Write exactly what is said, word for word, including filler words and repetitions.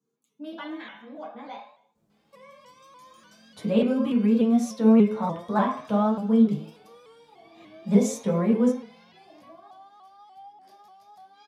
มีปัญหาทั้งหมดนั่นแหละ Today we'll be reading a story called Black Dog Waiting. This story was